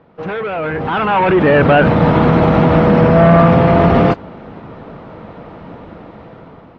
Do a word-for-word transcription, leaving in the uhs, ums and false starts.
Turbo, I don't know what he did, but...